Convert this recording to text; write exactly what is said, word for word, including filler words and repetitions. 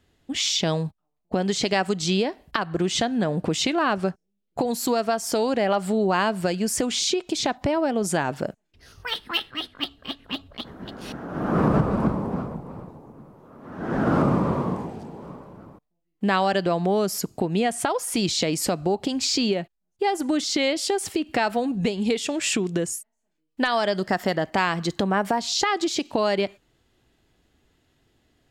no chão. Quando chegava o dia, a bruxa não cochilava. Com sua vassoura, ela voava e o seu chique chapéu ela usava. Na hora do almoço, comia salsicha e sua boca enchia, e as bochechas ficavam bem rechonchudas. Na hora do café da tarde, tomava chá de chicória